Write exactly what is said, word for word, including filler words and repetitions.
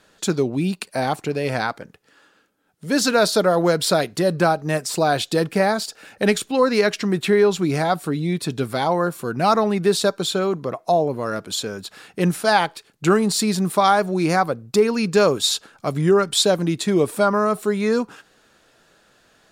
to the week after they happened. Visit us at our website, dead.net slash deadcast, and explore the extra materials we have for you to devour for not only this episode, but all of our episodes. In fact, during Season five, we have a daily dose of Europe seventy-two ephemera for you.